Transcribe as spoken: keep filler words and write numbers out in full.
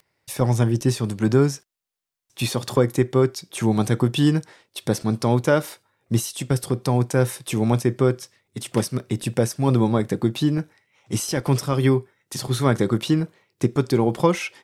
différents invités sur Double Dose. Tu sors trop avec tes potes, tu vois moins ta copine, tu passes moins de temps au taf. Mais si tu passes trop de temps au taf, tu vois moins tes potes et tu passes, et tu passes moins de moments avec ta copine. Et si, à contrario, t'es trop souvent avec ta copine, tes potes te le reprochent